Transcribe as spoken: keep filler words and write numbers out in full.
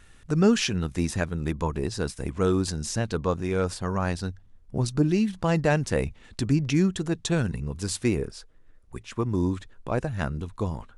The motion of these heavenly bodies as they rose and set above the earth's horizon was believed by Dante to be due to the turning of the spheres, which were moved by the hand of God.